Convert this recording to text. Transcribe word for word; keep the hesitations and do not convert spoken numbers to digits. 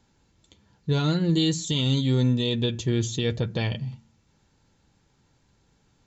The only thing you need to see today